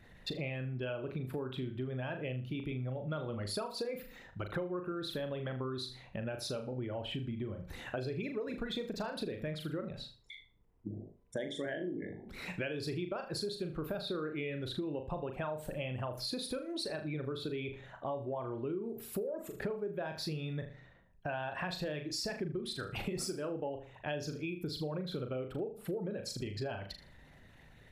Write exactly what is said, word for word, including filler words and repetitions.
And uh, looking forward to doing that and keeping not only myself safe, but coworkers, family members, and that's uh, what we all should be doing. Uh, Zahid, really appreciate the time today. Thanks for joining us. Thanks for having me. That is Zahid Butt, Assistant Professor in the School of Public Health and Health Systems at the University of Waterloo. Fourth COVID vaccine Uh, hashtag second booster is available as of eight this morning, so in about well, four minutes to be exact.